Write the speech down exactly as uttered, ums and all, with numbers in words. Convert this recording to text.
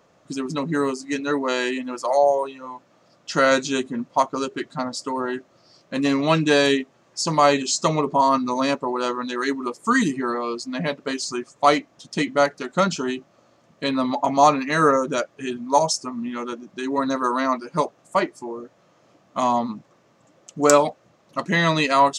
because there was no heroes to get in their way, and it was all, you know, tragic and apocalyptic kind of story. And then one day somebody just stumbled upon the lamp or whatever, and they were able to free the heroes, and they had to basically fight to take back their country in a, a modern era that had lost them, you know, that they were never around to help fight for. Um, well, apparently Alex